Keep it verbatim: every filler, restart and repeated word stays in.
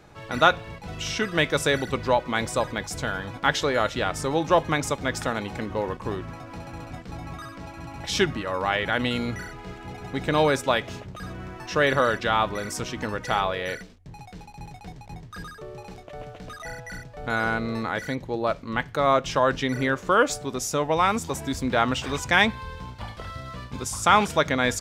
And that should make us able to drop Mangstuff next turn. Actually, uh, yeah, so we'll drop Mangstuff next turn and he can go recruit. Should be alright. I mean, we can always, like, trade her a Javelin so she can retaliate. And I think we'll let Mecha charge in here first with a Silver Lance. Let's do some damage to this guy. This sounds like a nice